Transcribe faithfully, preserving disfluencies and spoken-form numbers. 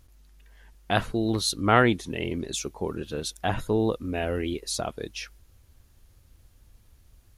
Ethel's married name is recorded as Ethel Mary Savage.